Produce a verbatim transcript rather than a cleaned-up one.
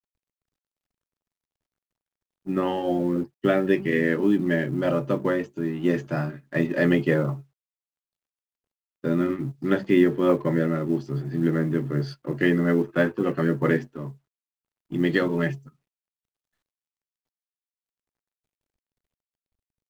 No, en plan de que, uy, me, me retoco esto y ya está, ahí, ahí me quedo. O sea, no, no es que yo puedo cambiarme al gusto, o sea, simplemente pues, ok, no me gusta esto, lo cambio por esto y me quedo con esto.